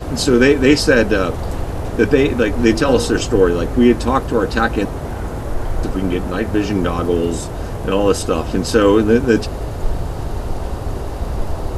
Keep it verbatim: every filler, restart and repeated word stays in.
And so they, they said uh, that they, like, they tell us their story. Like, we had talked to our tech if we can get night vision goggles and all this stuff. And so the, the